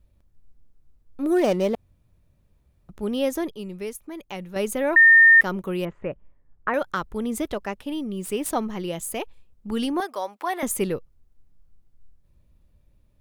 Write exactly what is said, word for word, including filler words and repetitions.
মোৰ এনে লাগে আপুনি এজন ইনভেষ্টমেণ্ট এডভাইজাৰৰ কাম কৰি আছে আৰু আপুনি যে টকাখিনি নিজেই চম্ভালি আছে বুলি মই গম পোৱা নাছিলোঁ।